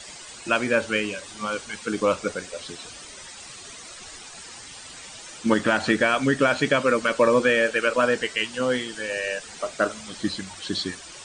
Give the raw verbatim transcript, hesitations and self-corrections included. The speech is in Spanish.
La vida es bella, es una de mis películas preferidas, sí, sí. Muy clásica, muy clásica, pero me acuerdo de, de verla de pequeño y de impactarme muchísimo, sí, sí.